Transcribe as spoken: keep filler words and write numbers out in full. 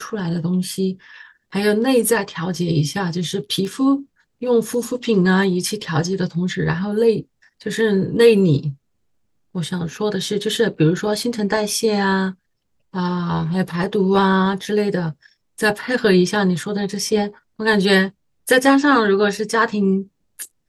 出来的东西，还有内在调节一下，就是皮肤用护肤品啊仪器调节的同时，然后内就是内里，我想说的是，就是比如说新陈代谢啊啊，还有排毒啊之类的，再配合一下你说的这些，我感觉再加上如果是家庭